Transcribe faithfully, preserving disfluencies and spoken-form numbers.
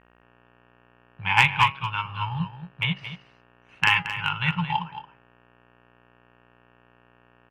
May I go to the loo, miss? Said the little boy.